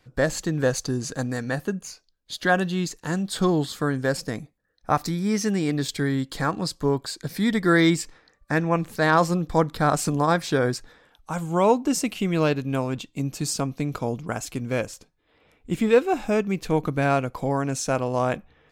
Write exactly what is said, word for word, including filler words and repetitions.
Best investors and their methods, strategies, and tools for investing. After years in the industry, countless books, a few degrees, and one thousand podcasts and live shows, I've rolled this accumulated knowledge into something called Rask Invest. If you've ever heard me talk about a core and a satellite,